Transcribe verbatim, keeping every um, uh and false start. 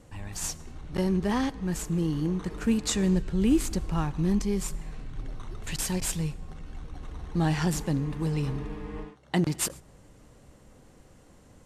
Iris. Then that must mean the creature in the police department is precisely my husband, William. And it's